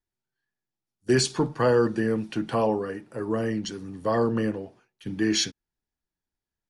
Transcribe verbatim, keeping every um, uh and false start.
This prepared them to tolerate a range of environmental conditions.